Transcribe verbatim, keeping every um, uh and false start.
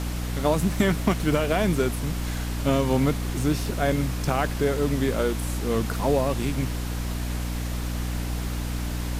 rausnehmen und wieder reinsetzen, äh, womit sich ein Tag, der irgendwie als äh, grauer Regen